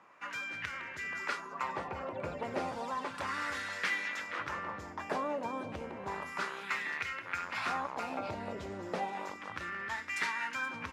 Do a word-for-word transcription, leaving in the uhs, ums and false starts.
Whenever I'm down, I call on you, my friend. Help and hand you